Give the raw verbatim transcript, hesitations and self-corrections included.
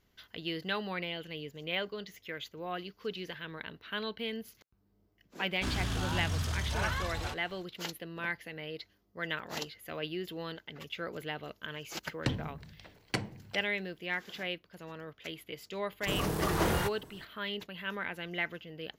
I used no more nails and I used my nail gun to secure to the wall. You could use a hammer and panel pins. I then checked it was level, so actually my floor is not level, which means the marks I made were not right. So I used one, I made sure it was level, and I secured it all. Then I removed the architrave because I want to replace this door frame. There's wood behind my hammer as I'm leveraging the